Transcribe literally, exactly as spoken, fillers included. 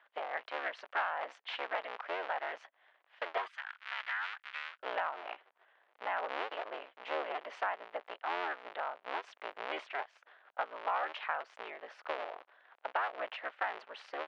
there, to her surprise, she read in clear letters, Fidessa, Madame du Launay. Now immediately, Julia decided that the owner of the dog must be the mistress of the large house near the school, about which her friends were so